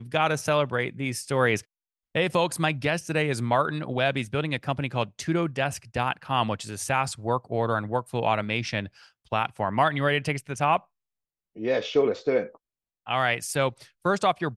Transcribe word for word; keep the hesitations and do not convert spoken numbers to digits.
We've got to celebrate these stories. Hey, folks, my guest today is Martin Webb. He's building a company called Tutodesk dot com, which is a SaaS work order and workflow automation platform. Martin, you ready to take us to the top? Yeah, sure. Let's do it. All right. So first off, your